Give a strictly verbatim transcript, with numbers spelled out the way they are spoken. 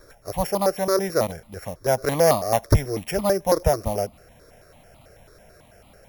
A fost o naționalizare, de fapt. De a prelua activul cel mai important al